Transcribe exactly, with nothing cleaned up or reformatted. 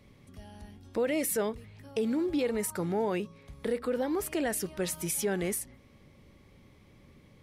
Por eso, en un viernes como hoy, recordamos que las supersticiones